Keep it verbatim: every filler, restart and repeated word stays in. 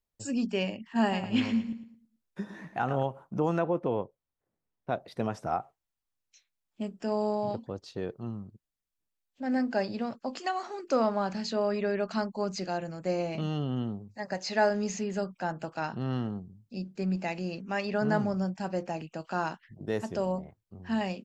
すぎて、はい。あの、あの、どんなことをたしてました？えっ旅と、行中。うん。まあなんかいろ、沖縄本島はまあ多少いろいろ観光地があるのうで、ん。なんか美ら海水族館とかうん。行ってみたり、まあいろんなもうん。の食べたりとか、ですよあと、ね。うん。はい。